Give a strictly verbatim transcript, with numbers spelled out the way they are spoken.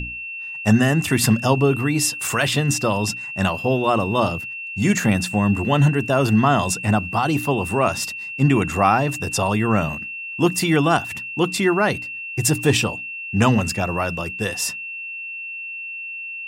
And then, through some elbow grease, fresh installs, and a whole lot of love, you transformed one hundred thousand miles and a body full of rust into a drive that's all your own. Look to your left. Look to your right. It's official. No one's got a ride like this.